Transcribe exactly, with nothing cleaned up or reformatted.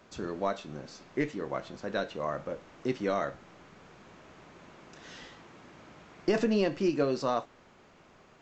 are watching this, if you're watching this, I doubt you are, but if you are, if an E M P goes off